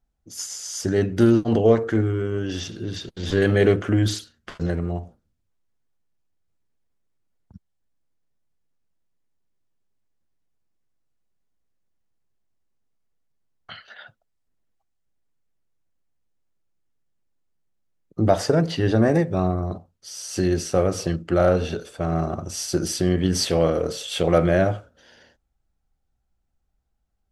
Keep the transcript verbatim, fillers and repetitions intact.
C'est les deux endroits que j- j'ai aimé le plus, personnellement. Barcelone, tu y es jamais allé? Ben, c'est, ça va, c'est une plage, enfin, c'est c'est une ville sur, euh, sur la mer.